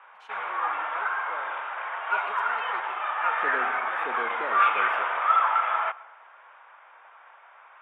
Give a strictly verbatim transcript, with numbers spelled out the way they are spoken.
Yeah, it's kind of creepy. So they're, so they're ghosts, basically.